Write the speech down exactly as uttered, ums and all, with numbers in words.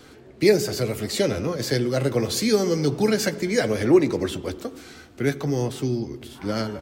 piensa, se reflexiona, ¿no? Es el lugar reconocido en donde ocurre esa actividad. No es el único, por supuesto, pero es como su, la,